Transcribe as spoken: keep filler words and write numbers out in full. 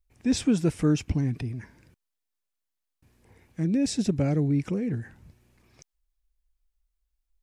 This was the first planting. And this is about a week later.